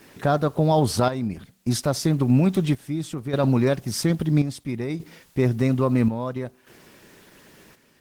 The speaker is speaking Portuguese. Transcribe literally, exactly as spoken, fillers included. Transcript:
com Alzheimer. Está sendo muito difícil ver a mulher que sempre me inspirei perdendo a memória.